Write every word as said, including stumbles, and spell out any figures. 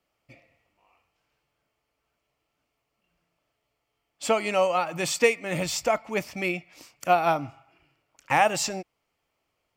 So, you know, uh, this statement has stuck with me. Uh, um, Addison